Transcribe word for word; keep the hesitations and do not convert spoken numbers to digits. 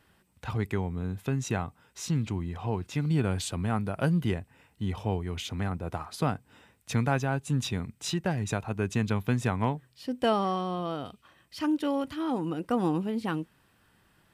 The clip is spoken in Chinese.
他会给我们分享信主以后经历了什么样的恩典，以后有什么样的打算，请大家敬请期待一下他的见证分享哦。是的，上周他我们跟我们分享